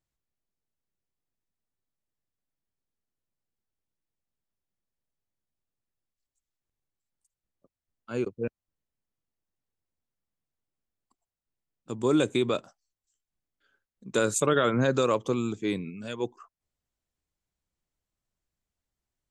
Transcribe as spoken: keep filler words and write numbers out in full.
ايوه فاهم. طب بقول لك ايه بقى، انت هتتفرج على نهائي دوري ابطال اللي فين نهائي بكره؟